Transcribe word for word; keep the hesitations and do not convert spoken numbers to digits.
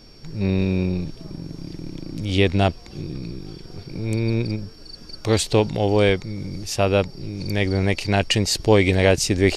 jedna, prosto ovo je sada negde na neki način spoj generacije dve